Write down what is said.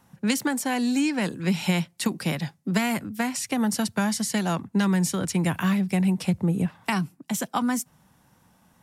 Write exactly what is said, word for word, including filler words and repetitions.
Hvis man så alligevel vil have to katte, hvad, hvad skal man så spørge sig selv om, når man sidder og tænker, ah, jeg vil gerne have en kat mere? Ja, altså, og man...